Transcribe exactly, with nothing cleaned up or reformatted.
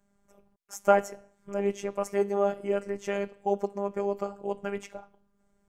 Кстати, наличие последнего и отличает опытного пилота от новичка.